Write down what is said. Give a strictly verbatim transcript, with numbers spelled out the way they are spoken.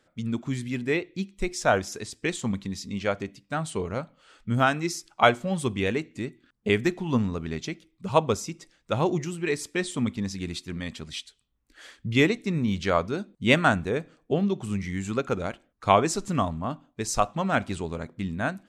bin dokuz yüz birde ilk tek servis espresso makinesini icat ettikten sonra mühendis Alfonso Bialetti evde kullanılabilecek daha basit, daha ucuz bir espresso makinesi geliştirmeye çalıştı. Bialetti'nin icadı Yemen'de on dokuzuncu yüzyıla kadar kahve satın alma ve satma merkezi olarak bilinen